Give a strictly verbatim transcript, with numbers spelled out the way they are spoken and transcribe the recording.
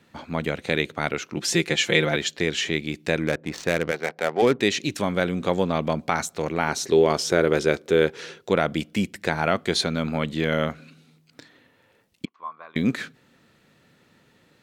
a Magyar Kerékpáros Klub Székesfehérvár és térségi területi szervezete volt, és itt van velünk a vonalban Pásztor László, a szervezet korábbi titkára. Köszönöm, hogy itt van velünk.